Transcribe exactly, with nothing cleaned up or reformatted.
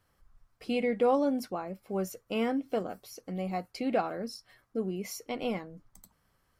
Peter Dolan's wife was Anne Phillips and they had two daughters, Louise and Anne.